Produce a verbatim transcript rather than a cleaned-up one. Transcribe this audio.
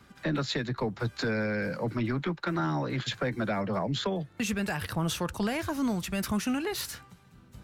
En dat zet ik op, het, uh, op mijn YouTube-kanaal in gesprek met Ouder Amstel. Dus je bent eigenlijk gewoon een soort collega van ons. Je bent gewoon journalist.